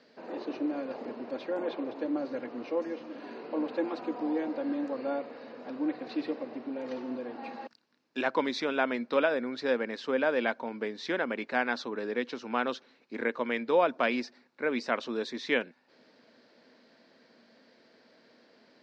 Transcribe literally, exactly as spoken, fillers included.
Esa es una de las preocupaciones, o los temas de reclusorios, o los temas que pudieran también guardar algún ejercicio particular de algún derecho. La comisión lamentó la denuncia de Venezuela de la Convención Americana sobre Derechos Humanos y recomendó al país revisar su decisión.